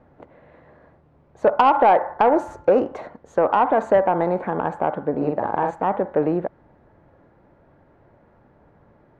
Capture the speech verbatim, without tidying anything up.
So after I, I was eight, so after I said that many times, I started to believe that. I started to believe